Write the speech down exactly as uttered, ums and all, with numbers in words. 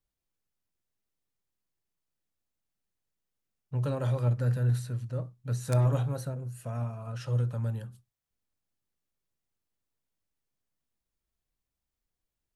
ممكن اروح الغردقة تاني الصيف ده، بس هروح مثلا في ع- شهر تمانية.